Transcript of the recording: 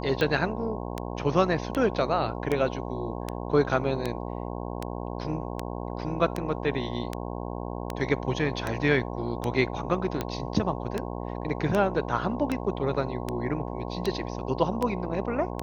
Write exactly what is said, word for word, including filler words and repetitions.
예전에 한국 조선의 수도였잖아. 그래가지고 거기 가면은 궁, 궁 같은 것들이 되게 보존이 잘 되어 있고 거기에 관광객들 진짜 많거든? 근데 그 사람들 다 한복 입고 돌아다니고 이런 거 보면 진짜 재밌어. 너도 한복 입는 거 해볼래?